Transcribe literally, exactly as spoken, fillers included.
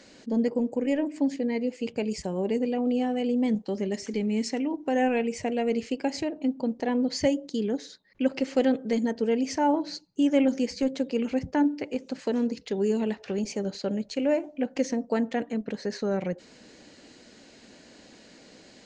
donde concurrieron funcionarios fiscalizadores de la Unidad de Alimentos de la Seremía de Salud para realizar la verificación, encontrando seis kilos, los que fueron desnaturalizados, y de los dieciocho kilos restantes, estos fueron distribuidos a las provincias de Osorno y Chiloé, los que se encuentran en proceso de retiro.